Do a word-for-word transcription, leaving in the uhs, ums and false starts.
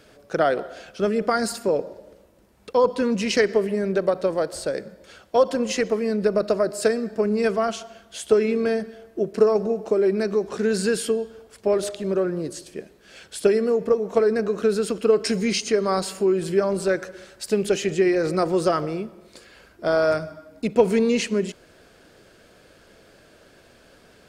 kraju. Szanowni Państwo, o tym dzisiaj powinien debatować Sejm. O tym dzisiaj powinien debatować Sejm, ponieważ stoimy u progu kolejnego kryzysu w polskim rolnictwie. Stoimy u progu kolejnego kryzysu, który oczywiście ma swój związek z tym, co się dzieje z nawozami i powinniśmy